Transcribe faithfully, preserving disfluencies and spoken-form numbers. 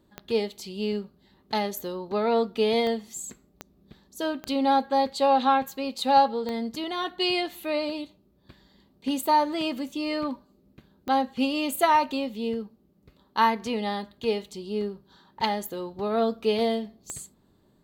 give to you as the world gives. So do not let your hearts be troubled, and do not be afraid. Peace I leave with you, my peace I give you. I do not give to you as the world gives.